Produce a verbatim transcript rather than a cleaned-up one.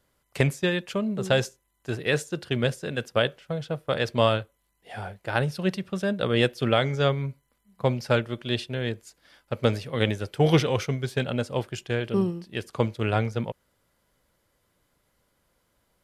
kennst du ja jetzt schon. Das mhm. heißt, das erste Trimester in der zweiten Schwangerschaft war erstmal ja gar nicht so richtig präsent, aber jetzt so langsam kommt es halt wirklich, ne, jetzt hat man sich organisatorisch auch schon ein bisschen anders aufgestellt und mhm. jetzt kommt so langsam